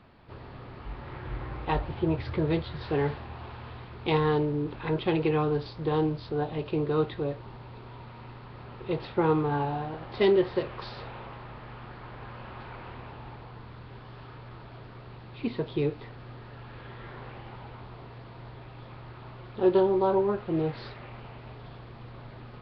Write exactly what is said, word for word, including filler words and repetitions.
at the Phoenix Convention Center, and I'm trying to get all this done so that I can go to it. It's from uh, ten to six. She's so cute. I've done a lot of work on this.